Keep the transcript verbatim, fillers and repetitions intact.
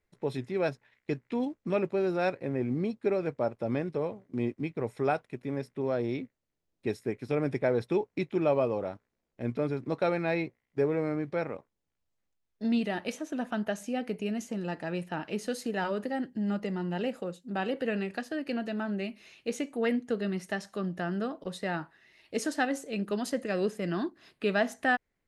positivas que tú no le puedes dar en el micro departamento, mi, micro flat que tienes tú ahí, que, este, que solamente cabes tú y tu lavadora. Entonces, no caben ahí, devuélveme a mi perro. Mira, esa es la fantasía que tienes en la cabeza. Eso si la otra no te manda lejos, ¿vale? Pero en el caso de que no te mande, ese cuento que me estás contando, o sea, eso sabes en cómo se traduce, ¿no? Que va a estar